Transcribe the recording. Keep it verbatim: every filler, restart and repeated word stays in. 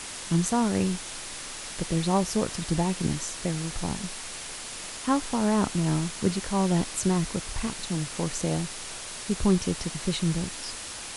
I'm sorry, but there's all sorts of tobacconists, Farrell replied. How far out, now, would you call that smack with the patch on the foresail? He pointed to the fishing boats.